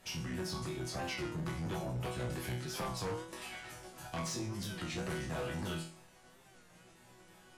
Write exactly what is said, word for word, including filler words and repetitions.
Mittels und mittels Einstülpen Behinderung durch ein defektes Fahrzeug. Am Szenen südlich der Berliner Ringrichtung.